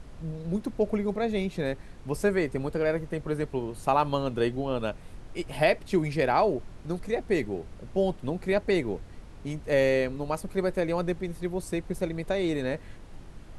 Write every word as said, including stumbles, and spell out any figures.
muito pouco ligam pra gente, né? Você vê, tem muita galera que tem, por exemplo, salamandra, iguana, e réptil em geral, não cria apego. Ponto, não cria apego. E, é, no máximo que ele vai ter ali é uma dependência de você, porque você alimenta ele, né?